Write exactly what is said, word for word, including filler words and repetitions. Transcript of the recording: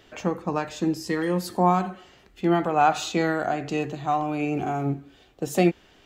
Retro Collection Cereal Squad. If you remember last year, I did the Halloween, um, the same